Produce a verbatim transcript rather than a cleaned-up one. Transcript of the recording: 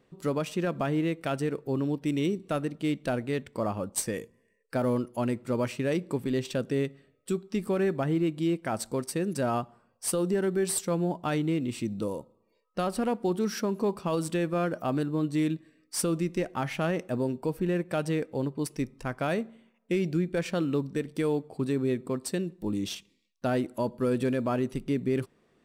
প্রবাসীরা বাইরে কাজের অনুমতি নেই তাদেরকেই টার্গেট করা হচ্ছে, কারণ অনেক প্রবাসীরাই কফিলের সাথে চুক্তি করে বাইরে গিয়ে কাজ করছেন, যা সৌদি আরবের শ্রম আইনে নিষিদ্ধ। তাছাড়া প্রচুর সংখ্যক হাউস ড্রাইভার আমেল মঞ্জিল সৌদিতে আসায় এবং কফিলের কাজে অনুপস্থিত থাকায় এই দুই পেশার লোকদেরকেও খুঁজে বের করছেন পুলিশ। তাই অপ্রয়োজনে বাড়ি থেকে বের